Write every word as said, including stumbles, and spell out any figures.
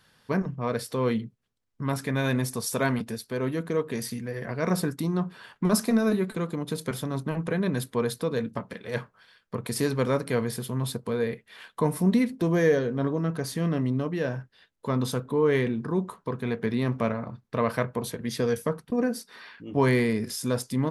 Bueno, ahora estoy más que nada en estos trámites, pero yo creo que si le agarras el tino, más que nada yo creo que muchas personas no emprenden es por esto del papeleo, porque sí es verdad que a veces uno se puede confundir. Tuve en alguna ocasión a mi novia cuando sacó el R U C, porque le pedían para trabajar por servicio de facturas, Ujú. pues